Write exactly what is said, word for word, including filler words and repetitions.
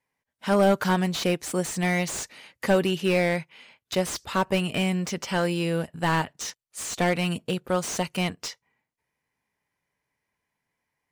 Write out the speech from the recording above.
Hello, Common Shapes listeners. Cody here, just popping in to tell you that starting April second,